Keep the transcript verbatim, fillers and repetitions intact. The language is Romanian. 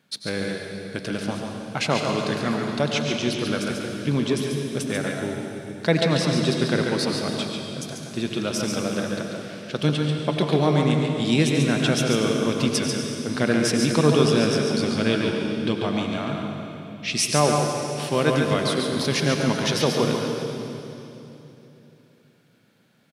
Pe, pe telefon. Așa a apărut ecranul cu touch cu gesturile astea. Primul gest, ăsta era cu... Care e cel mai simplu gest pe care poți să-l faci? Asta, degetul de la stânga la dreapta. Și atunci, faptul că oamenii ies din această rotiță în care li se microdozează cu zăhărelul dopamina și stau fără device-uri, cum stăm și noi acum, că și stau fără.